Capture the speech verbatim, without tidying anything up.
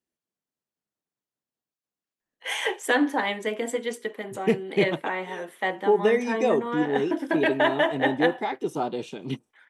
Sometimes, I guess it just depends on if I have fed them Well, there on you time or go. Be not. late feeding them and then do a practice audition.